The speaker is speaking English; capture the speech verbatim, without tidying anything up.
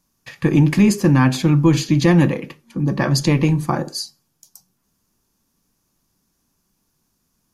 to increase the natural bush regenerate from the devastating fires.